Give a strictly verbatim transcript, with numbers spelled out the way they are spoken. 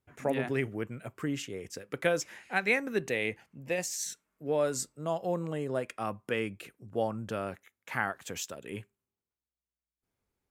probably yeah. wouldn't appreciate it, because at the end of the day, this was not only like a big Wanda character study,